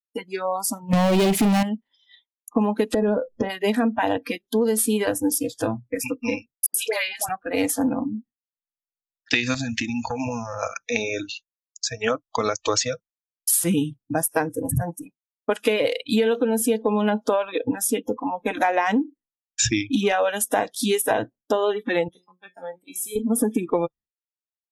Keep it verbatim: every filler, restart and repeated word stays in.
Dios o no, y al final como que te, te dejan para que tú decidas, ¿no es cierto? Es lo que si crees, no crees o no. ¿Te hizo sentir incómoda el señor con la actuación? Sí, bastante, bastante. Porque yo lo conocía como un actor, ¿no es cierto? Como que el galán. Sí. Y ahora está aquí, está todo diferente completamente. Y sí, me sentí incómoda.